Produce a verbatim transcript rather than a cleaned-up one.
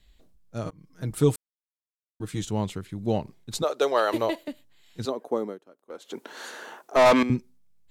Um, and feel free to refuse to answer if you want. It's not. Don't worry, I'm not. It's not a Cuomo type question. Um,